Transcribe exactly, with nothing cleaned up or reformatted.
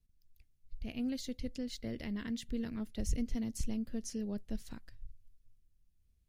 Der englische Titel stellt eine Anspielung auf das Internet-Slang-Kürzel What the fuck?